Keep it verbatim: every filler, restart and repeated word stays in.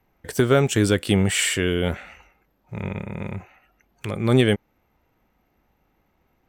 aktywem, czy jest jakimś, no, no nie wiem,